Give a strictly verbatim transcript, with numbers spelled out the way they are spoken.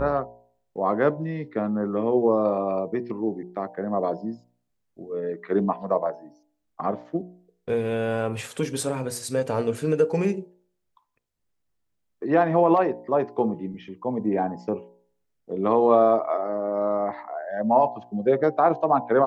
وعجبني كان اللي هو بيت الروبي بتاع كريم عبد العزيز وكريم محمود عبد العزيز، عارفه؟ أه ما شفتوش بصراحة، بس سمعت عنه. الفيلم ده كوميدي؟ يعني هو لايت لايت كوميدي، مش الكوميدي يعني صرف، اللي هو آه، مواقف كوميديه كده. انت عارف طبعا كريم